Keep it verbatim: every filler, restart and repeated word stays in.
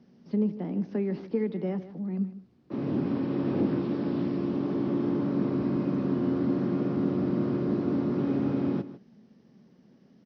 anything, so you're scared to death for him.